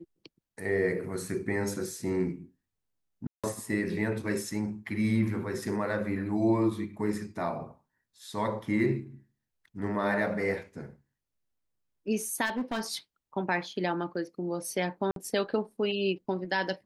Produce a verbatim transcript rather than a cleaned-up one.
É que você pensa assim, esse evento vai ser incrível, vai ser maravilhoso e coisa e tal. Só que numa área aberta. E sabe, posso te compartilhar uma coisa com você? Aconteceu que eu fui convidada